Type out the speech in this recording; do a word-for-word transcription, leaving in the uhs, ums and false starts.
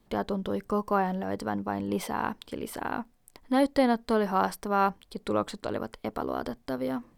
ja tuntui koko ajan löytyvän vain lisää ja lisää. Näytteenotto oli haastavaa ja tulokset olivat epäluotettavia.